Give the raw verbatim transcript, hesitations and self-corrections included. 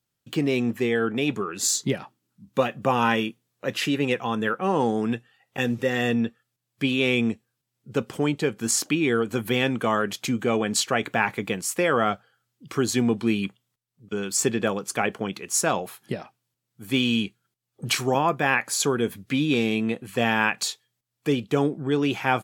weakening their neighbors. Yeah. But by achieving it on their own and then being the point of the spear, the vanguard to go and strike back against Thera, presumably the Citadel at Skypoint itself. Yeah. The drawback sort of being that they don't really have